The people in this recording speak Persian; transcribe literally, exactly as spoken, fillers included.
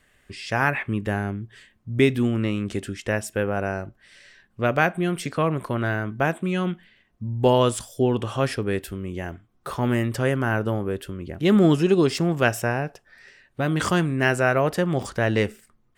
شرح میدم بدون اینکه توش دست ببرم و بعد میام چی کار میکنم؟ بعد میام بازخوردهاشو بهتون میگم، کامنت های مردم رو بهتون میگم. یه موضوع رو گذاشتیم وسط و میخوایم نظرات مختلف